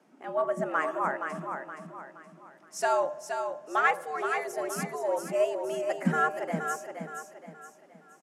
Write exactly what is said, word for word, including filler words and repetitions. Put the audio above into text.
and what was in my heart. My heart. My heart. So, so my four years in school gave me the confidence